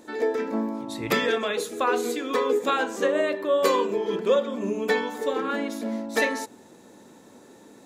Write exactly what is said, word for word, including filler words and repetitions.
Seria mais fácil fazer como todo mundo faz, sem